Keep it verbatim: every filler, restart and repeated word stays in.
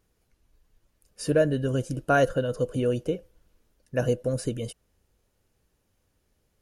Cela ne devrait-il pas être notre priorité ? La réponse est bien sûr.